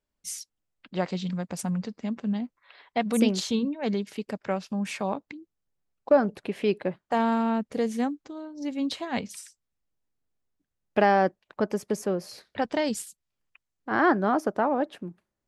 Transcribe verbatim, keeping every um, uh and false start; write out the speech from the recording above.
já que a gente não vai passar muito tempo, né? É Sim. bonitinho, ele fica próximo a um shopping. Quanto que fica? Tá trezentos e vinte reais. Pra quantas pessoas? Pra três. Ah, nossa, tá ótimo.